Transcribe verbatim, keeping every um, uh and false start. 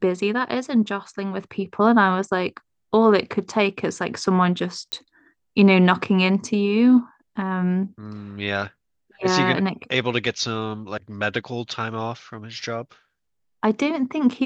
busy that is and jostling with people. And I was like, all it could take is like someone just, you know, knocking into you. Um, mm, yeah. Is he yeah, gonna, and it, able to get some like medical time off from his job? I don't think he